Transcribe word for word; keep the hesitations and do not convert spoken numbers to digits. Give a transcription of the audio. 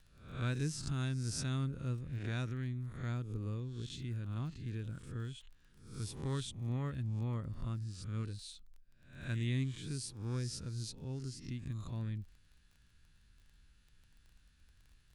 By this time the sound of a gathering crowd below, which he had not heeded at first, was forced more and more upon his notice, and the anxious voice of his oldest deacon calling,